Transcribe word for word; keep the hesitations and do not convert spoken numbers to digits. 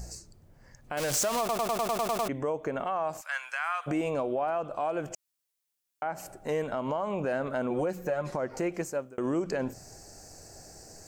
And if some of be broken off, and thou being a wild olive tree graft in among them, and with them partakest of the root and